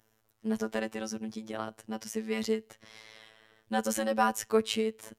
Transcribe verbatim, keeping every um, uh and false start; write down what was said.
na to tady ty rozhodnutí dělat, na to si věřit, na to se nebát skočit